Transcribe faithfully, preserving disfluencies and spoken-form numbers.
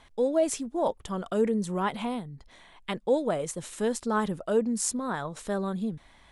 Always he walked on Odin's right hand, and always the first light of Odin's smile fell on him.